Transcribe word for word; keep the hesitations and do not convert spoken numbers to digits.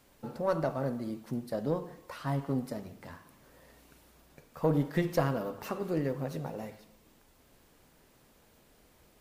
통한다고 하는데 이 궁자도 달 궁자니까 거기 글자 하나만 파고들려고 하지 말라.